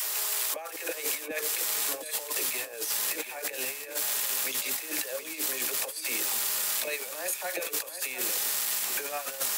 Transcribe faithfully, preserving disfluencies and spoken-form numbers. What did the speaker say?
بعد كده هيجي لك مواصفات الجهاز. دي الحاجه اللي هي مش ديتيلز قوي، مش بالتفصيل. طيب انا عايز حاجه بالتفصيل، بمعنى